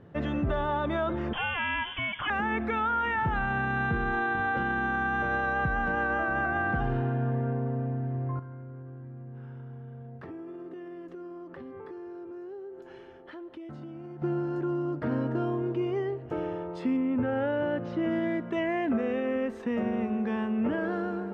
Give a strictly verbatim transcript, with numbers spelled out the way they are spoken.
해준다면 할 거야. 그대도 가끔은 함께 집으로 가던 길 지나칠 때 내 생각나.